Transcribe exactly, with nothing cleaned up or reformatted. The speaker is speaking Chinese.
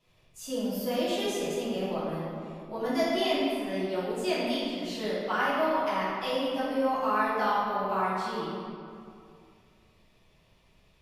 请随时写信给我们。我们的电子邮件地址是 bible at a w r dot org。